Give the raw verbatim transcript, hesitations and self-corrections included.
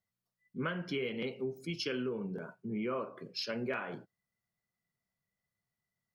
Mantiene uffici a Londra, New York, Shanghai.